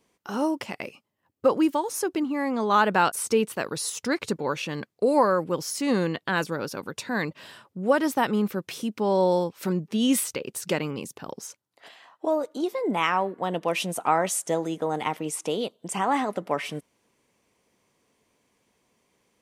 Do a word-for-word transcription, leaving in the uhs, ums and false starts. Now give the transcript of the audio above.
Okay. But we've also been hearing a lot about states that restrict abortion or will soon, as Roe is overturned. What does that mean for people from these states getting these pills? Well, even now, when abortions are still legal in every state, telehealth abortions